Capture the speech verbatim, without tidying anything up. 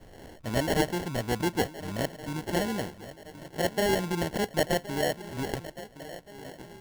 dengan itu sebagai buku data yang dimaksud dapat dilihat di atas.